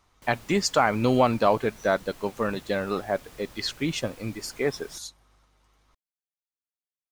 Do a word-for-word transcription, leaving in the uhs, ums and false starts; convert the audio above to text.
At this time no one doubted that the Governor-General had a discretion in these cases.